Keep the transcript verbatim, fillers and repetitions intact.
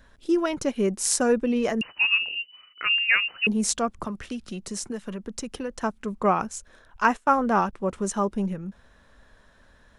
He went ahead soberly and he stopped completely to sniff at a particular tuft of grass. I found out what was helping him.